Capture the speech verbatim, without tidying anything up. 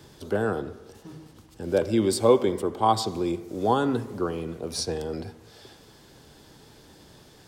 barren, and that he was hoping for possibly one grain of sand.